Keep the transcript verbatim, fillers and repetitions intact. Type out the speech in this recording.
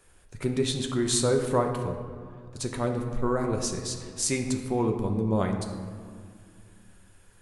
The conditions grew so frightful that a kind of paralysis seemed to fall upon the mind.